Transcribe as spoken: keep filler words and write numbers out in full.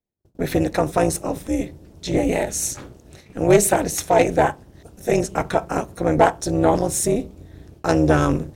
within the confines of the G I S. And we're satisfied that things are, co are coming back to normalcy, and um,